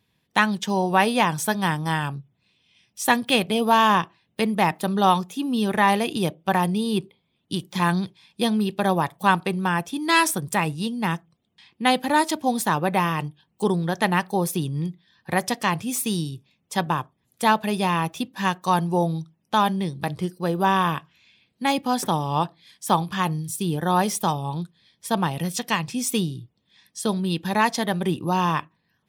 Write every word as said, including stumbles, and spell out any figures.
ตั้งโชว์ไว้อย่างสง่างามสังเกตได้ว่าเป็นแบบจำลองที่มีรายละเอียดประณีตอีกทั้งยังมีประวัติความเป็นมาที่น่าสนใจยิ่งนักในพระราชพงศาวดารกรุงรัตนโกสินทร์รัชกาลที่สี่ฉบับเจ้าพระยาทิพากรวงศ์ตอนหนึ่งบันทึกไว้ว่าในพ.ศ. สองพันสี่ร้อยสองสมัยรัชกาลที่สี่ทรงมีพระราชดำริว่า